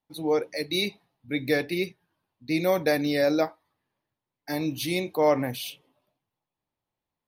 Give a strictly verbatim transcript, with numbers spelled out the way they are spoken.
were Eddie Brigatti, Dino Danelli, and Gene Cornish.